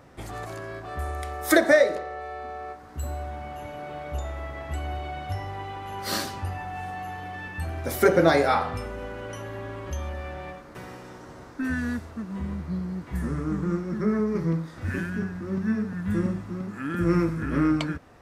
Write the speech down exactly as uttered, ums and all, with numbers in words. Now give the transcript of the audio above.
Flipei! The Flippinator.